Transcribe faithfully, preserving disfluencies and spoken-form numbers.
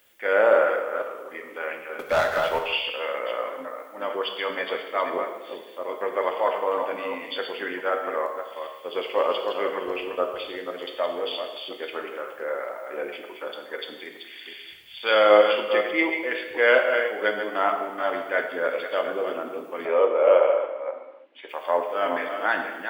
que hauríem d'intentar que fos una, una qüestió més estable. Els ports de reforç poden tenir la possibilitat, però les coses de resultat que siguin més estables sí que és veritat que hi ha dificultats en aquest sentit. L'objectiu és que puguem donar un habitatge estable durant un període de, si fa falta, més d'un any.